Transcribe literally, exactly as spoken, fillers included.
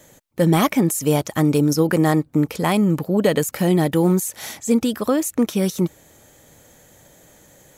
Bemerkenswert an dem sogenannten kleinen Bruder des Kölner Doms sind die größten Kirchen